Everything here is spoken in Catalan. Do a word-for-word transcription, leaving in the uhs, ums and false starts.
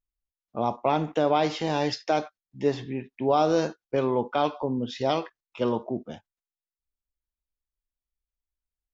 La planta baixa ha estat desvirtuada pel local comercial que l'ocupa.